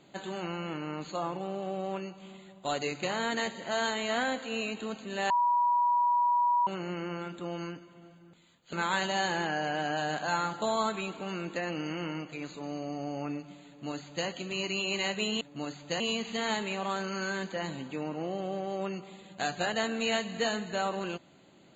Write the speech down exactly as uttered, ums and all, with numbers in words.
تنصرون قد كانت آياتي تتلى كنتم على أعقابكم تنكصون مستكبرين به مستكبرين سامرا تهجرون أفلم يدبروا